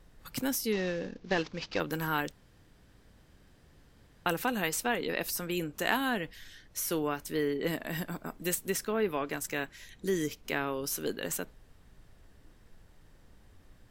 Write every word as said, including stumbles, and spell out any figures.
saknas ju väldigt mycket av den här, i alla fall här i Sverige, eftersom vi inte är så att vi, det, det ska ju vara ganska lika och så vidare, så att